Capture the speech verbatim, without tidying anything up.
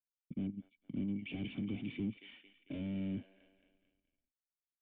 م- م- مش عارف هنروح لفين. آه